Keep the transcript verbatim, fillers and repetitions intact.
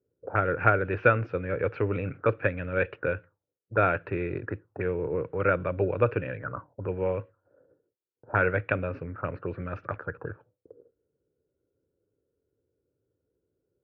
här, här är licensen. Jag, jag tror väl inte att pengarna räckte där till, till, till att, att rädda båda turneringarna. Och då var herrveckan den som framstod som mest attraktiv.